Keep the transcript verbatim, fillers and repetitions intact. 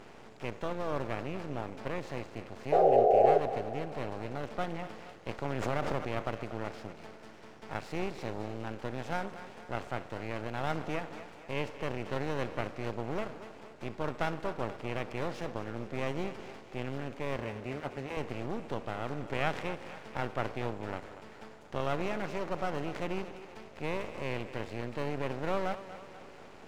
que todo organismo, empresa, institución, entidad dependiente del Gobierno de España es como si fuera propiedad particular suya. Así, según Antonio Sanz, las factorías de Navantia es territorio del Partido Popular y, por tanto, cualquiera que ose poner un pie allí tiene que rendir una especie de tributo, pagar un peaje al Partido Popular. Todavía no ha sido capaz de digerir que el presidente de Iberdrola